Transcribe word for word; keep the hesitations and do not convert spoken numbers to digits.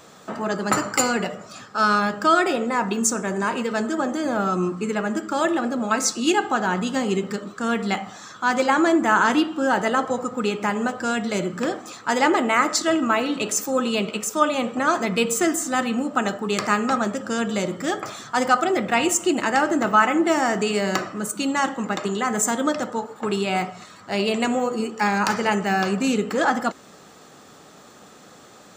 போகிறது வந்து curd. Curd என்ன அப்படின்னு சொல்கிறதுனா இது வந்து வந்து இதில் வந்து கேர்டில் வந்து மாய்ஸ்ட் ஈரப்பதம் அதிகம் இருக்குது கேர்டில். அது இல்லாமல் இந்த அரிப்பு அதெல்லாம் போக்கக்கூடிய தன்மை கேர்டில் இருக்குது. அது இல்லாமல் நேச்சுரல் மைல்ட் எக்ஸ்ஃபோலியன்ட் எக்ஸ்ஃபோலியன்ட்னா இந்த டெட் செல்ஸ்லாம் ரிமூவ் பண்ணக்கூடிய தன்மை வந்து கேர்டில் இருக்குது. அதுக்கப்புறம் இந்த ட்ரை ஸ்கின், அதாவது இந்த வறண்ட ஸ்கின்னாக இருக்கும் பார்த்திங்களா, அந்த சருமத்தை போக்கக்கூடிய எண்ணமும் அதில் அந்த இது இருக்குது. அதுக்கப்புறம்